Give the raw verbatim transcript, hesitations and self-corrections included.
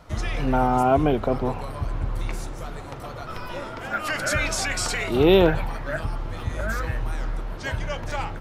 Nah, I made a couple. fifteen sixteen. Yeah.